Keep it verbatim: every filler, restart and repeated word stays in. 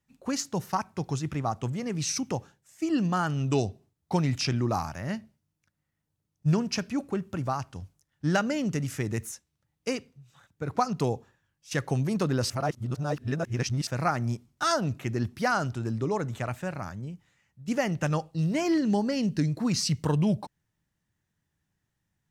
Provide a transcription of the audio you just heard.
questo fatto così privato viene vissuto filmando con il cellulare, non c'è più quel privato. La mente di Fedez, e per quanto sia convinto della Ferragni, anche del pianto e del dolore di Chiara Ferragni, diventano nel momento in cui si producono